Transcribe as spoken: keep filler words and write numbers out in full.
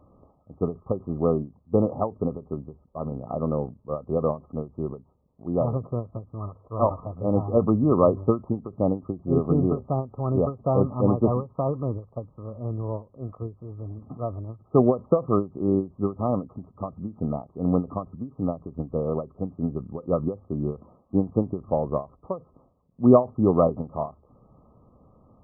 sort of places where Bennett health benefits are just, I mean, I don't know about the other entrepreneurs here, but we got... Health insurance makes you want to throw oh, up every and time. It's every year, right? thirteen percent increase year over year. eighteen percent, twenty percent. Yeah. I'm like, just, I wish I made those types of annual increases in revenue. So what suffers is the retirement contribution match. And when the contribution match isn't there, like pensions of what you have yesteryear, the incentive falls off. Plus, we all feel rising costs.